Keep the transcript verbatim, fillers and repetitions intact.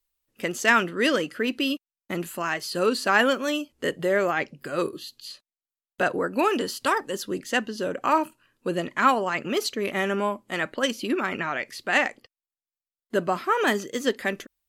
can sound really creepy and fly so silently that they're like ghosts. But we're going to start this week's episode off with an owl-like mystery animal in a place you might not expect. The Bahamas is a country